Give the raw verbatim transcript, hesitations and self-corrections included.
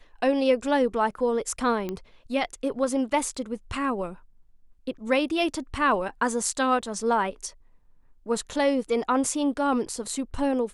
only a globe like all its kind, yet it was invested with power. It radiated power as a star does light, was clothed in unseen garments of supernal